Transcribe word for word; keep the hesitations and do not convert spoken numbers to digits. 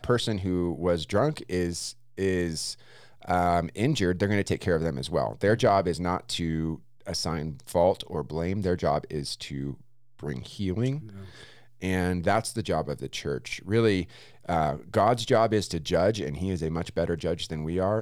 person who was drunk is is um, injured, they're going to take care of them as well. Their job is not to assign fault or blame. Their job is to bring healing. Yeah. And that's the job of the church. Really, uh, God's job is to judge, and he is a much better judge than we are.